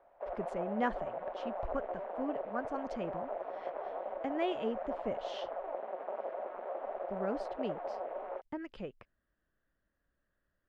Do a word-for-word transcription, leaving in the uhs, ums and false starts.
could say nothing. She put the food at once on the table, and they ate the fish, the roast meat, and the cake.